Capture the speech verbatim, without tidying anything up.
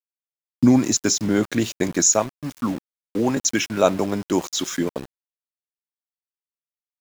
Nun ist es möglich, den gesamten Flug ohne Zwischenlandungen durchzuführen.